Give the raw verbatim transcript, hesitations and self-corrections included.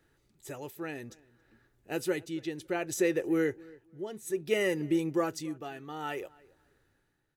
Tell a friend. That's right, D Js. Proud to say that we're once again being brought to you by my